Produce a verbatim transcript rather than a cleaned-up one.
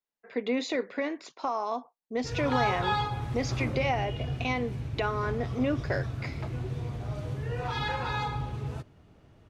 Producer Prince Paul, Mister Lamb, Mister Dead and Don Newkirk.